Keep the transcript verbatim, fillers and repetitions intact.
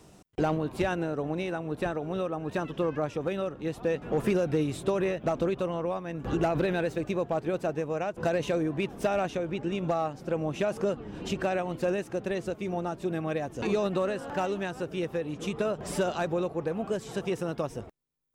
La mulți ani României, la mulți ani românilor, la mulți ani tuturor brașovenilor. Este o filă de istorie datorită unor oameni, la vremea respectivă patrioți adevărați, care și-au iubit țara, și-au iubit limba strămoșească și care au înțeles că trebuie să fim o națiune măreață. Eu îmi doresc ca lumea să fie fericită, să aibă locuri de muncă și să fie sănătoasă.